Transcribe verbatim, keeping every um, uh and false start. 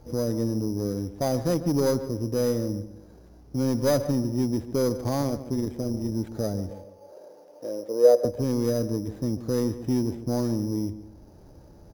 before I get into the word. Father, thank you, Lord, for today and the many blessings that you bestowed upon us through your Son, Jesus Christ. And for the opportunity we had to sing praise to you this morning. We